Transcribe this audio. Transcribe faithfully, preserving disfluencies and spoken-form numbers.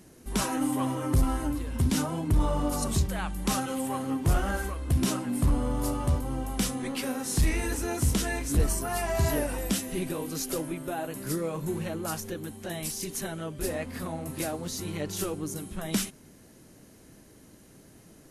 Running from the run, yeah. No more. So stop running from the run, from the running from. Because Jesus makes the way. Yeah. Here goes a story about a girl who had lost everything. She turned her back on God when she had troubles and pain.